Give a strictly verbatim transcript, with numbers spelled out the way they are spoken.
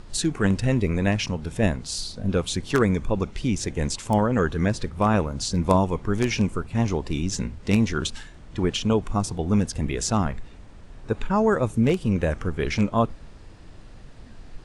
superintending the national defense and of securing the public peace against foreign or domestic violence involve a provision for casualties and dangers to which no possible limits can be assigned. The power of making that provision ought